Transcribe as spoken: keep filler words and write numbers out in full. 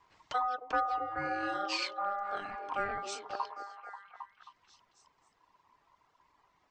Понимаешь, меня,